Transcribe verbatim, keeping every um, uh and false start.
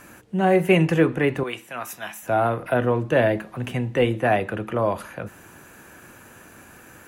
Na i fynd rhywbryd wythnos nesaf ar ôl deg, ond cyn deuddeg o'r gloch.